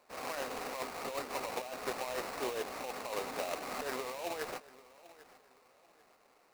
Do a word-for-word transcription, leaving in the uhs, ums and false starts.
Going from a black and white to a full color shot. Third wheel over.